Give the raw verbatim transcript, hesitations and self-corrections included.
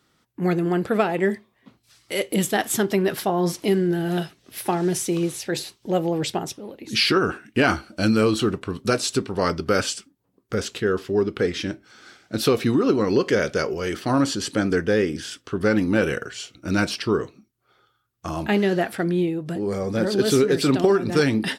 more than one provider. Is that something that falls in the pharmacy's first level of responsibilities? Sure. Yeah. And those are to, that's to provide the best, best care for the patient. And so if you really want to look at it that way, pharmacists spend their days preventing med errors. And that's true. Um, I know that from you, but well, that's it's, a, it's an important thing.